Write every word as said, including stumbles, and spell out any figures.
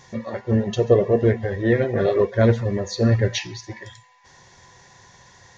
Ha cominciato la propria carriera nella locale formazione calcistica.